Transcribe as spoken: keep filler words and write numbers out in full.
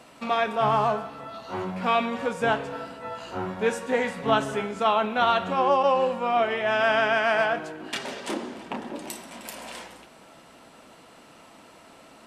My love, come Cosette, this day's blessings are not over yet.